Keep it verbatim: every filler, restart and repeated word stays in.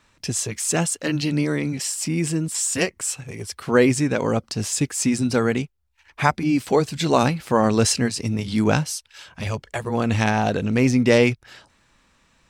to Success Engineering Season six. I think it's crazy that we're up to six seasons already. Happy fourth of July for our listeners in the U S. I hope everyone had an amazing day.